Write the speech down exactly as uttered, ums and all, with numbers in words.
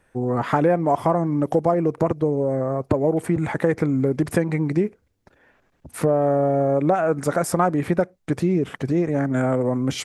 وحاليا مؤخرا كوبايلوت برضو آه، طوروا فيه حكايه الديب ثينكينج دي. فلا الذكاء الصناعي بيفيدك كتير كتير يعني. مش